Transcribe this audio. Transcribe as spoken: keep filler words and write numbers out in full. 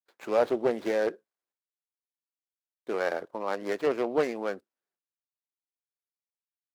主要是问一些，对，也就是问一问